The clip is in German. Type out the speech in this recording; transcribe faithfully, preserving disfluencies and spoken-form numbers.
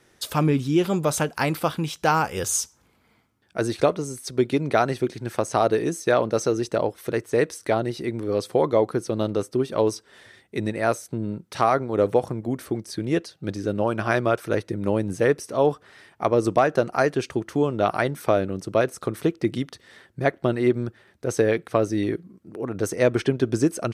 Familiärem, was halt einfach nicht da ist. Also ich glaube, dass es zu Beginn gar nicht wirklich eine Fassade ist, ja, und dass er sich da auch vielleicht selbst gar nicht irgendwie was vorgaukelt, sondern das durchaus in den ersten Tagen oder Wochen gut funktioniert, mit dieser neuen Heimat, vielleicht dem neuen Selbst auch. Aber sobald dann alte Strukturen da einfallen und sobald es Konflikte gibt, merkt man eben, dass er quasi oder dass er bestimmte Besitzansprüche